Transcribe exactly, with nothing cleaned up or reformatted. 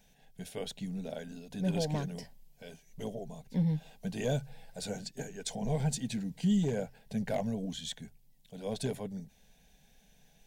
ved førstgivende lejligheder. Det er med det, der sker nu. Ja, med råmagt. Mm-hmm. Men det er, altså, jeg, jeg tror nok, hans ideologi er den gamle russiske. Og det er også derfor, den